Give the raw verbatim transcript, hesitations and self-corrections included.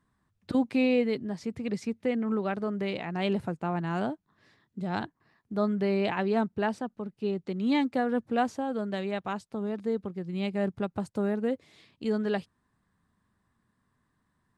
Tú que de- naciste y creciste en un lugar donde a nadie le faltaba nada, ¿ya? Donde habían plazas porque tenían que haber plazas, donde había pasto verde porque tenía que haber pla- pasto verde, y donde la